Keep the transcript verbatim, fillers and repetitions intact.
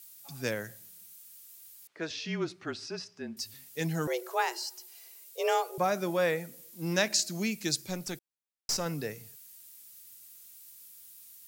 there. Because she was persistent in her request. You know, by the way, next week is Pentecost Sunday.